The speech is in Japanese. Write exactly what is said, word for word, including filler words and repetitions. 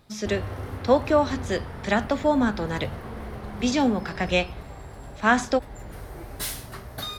する東京発プラットフォーマーとなるビジョンを掲げ、ファースト